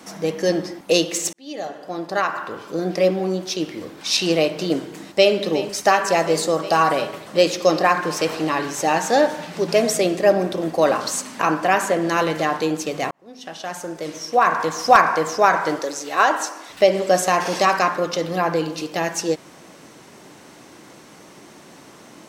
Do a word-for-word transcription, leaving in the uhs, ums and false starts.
de când expiră contractul între municipiu și Retim pentru stația de sortare, deci contractul se finalizează, putem să intrăm într-un colaps. Am tras semnale de atenție de acum și așa suntem foarte, foarte, foarte întârziați, pentru că s-ar putea ca procedura de licitație